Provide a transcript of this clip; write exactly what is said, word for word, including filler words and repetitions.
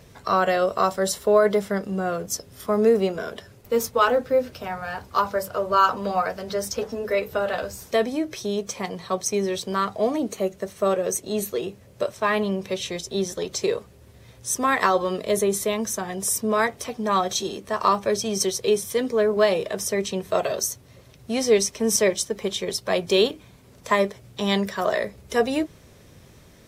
Auto offers four different modes for movie mode. This waterproof camera offers a lot more than just taking great photos. W P ten helps users not only take the photos easily, but finding pictures easily too. Smart Album is a Samsung smart technology that offers users a simpler way of searching photos. Users can search the pictures by date, type, and color. W